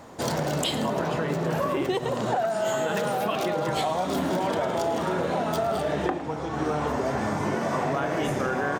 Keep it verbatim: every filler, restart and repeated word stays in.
I'll portray that. I'm not fucking joking. A wacky burger.